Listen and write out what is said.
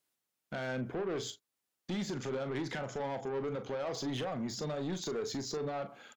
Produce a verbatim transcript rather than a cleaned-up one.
And Porter's decent for them, but he's kind of fallen off a little bit in the playoffs. He's young. He's still not used to this. He's still not